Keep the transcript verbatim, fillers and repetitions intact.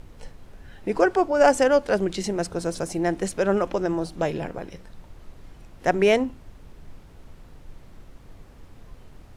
Mi cuerpo puede hacer otras muchísimas cosas fascinantes, pero no podemos bailar ballet. También